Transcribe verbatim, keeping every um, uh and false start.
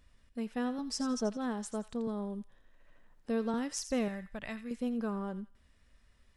They found themselves at last left alone, their lives spared but everything gone.